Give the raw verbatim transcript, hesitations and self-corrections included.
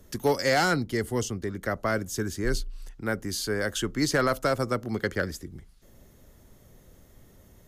εάν και εφόσον τελικά πάρει τις ελ σι ες, να τις αξιοποιήσει, αλλά αυτά θα τα πούμε κάποια άλλη στιγμή.